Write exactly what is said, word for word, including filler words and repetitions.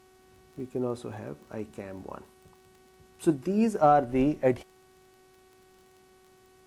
we can also have I C A M one. So these are the adhesion